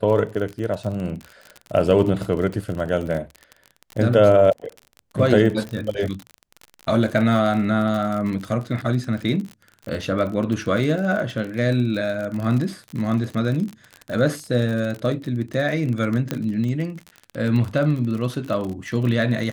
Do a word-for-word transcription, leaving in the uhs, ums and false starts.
طارئ كده كتير عشان ازود من خبرتي في المجال ده يعني. ده انت مش انت كويس ايه بس يعني. بتفضل ايه؟ اقول لك انا انا اتخرجت من حوالي سنتين. آه، شبك برضو شويه شغال آه، مهندس مهندس مدني. آه، بس التايتل بتاعي environmental engineering. آه، مهتم بدراسه او شغل يعني اي